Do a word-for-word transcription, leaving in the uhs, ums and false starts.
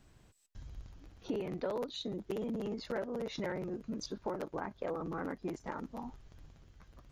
He indulged in Viennese revolutionary movements before the Black-Yellow monarchy's downfall.